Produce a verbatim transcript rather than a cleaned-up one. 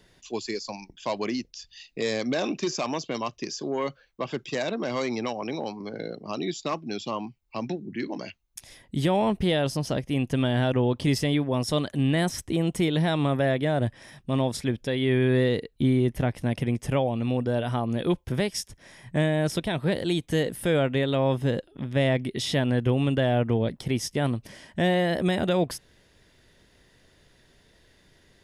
får se som favorit. Eh, men tillsammans med Mattis. Och varför Pierre är med har jag ingen aning om. Eh, han är ju snabb nu så han, han borde ju vara med. Ja, Pierre som sagt inte med här då. Christian Johansson näst in till hemmavägar. Man avslutar ju i trakterna kring Tranemo där han är uppväxt. Eh, så kanske lite fördel av vägkännedom där då, Christian. Eh, med det också